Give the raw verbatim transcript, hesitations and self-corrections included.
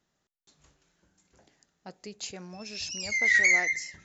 а ты чем можешь мне пожелать